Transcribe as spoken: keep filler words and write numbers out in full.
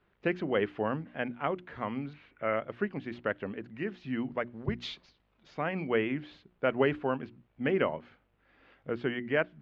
takes a waveform, and out comes uh, a frequency spectrum. It gives you like which sine waves that waveform is made of. Uh, so you get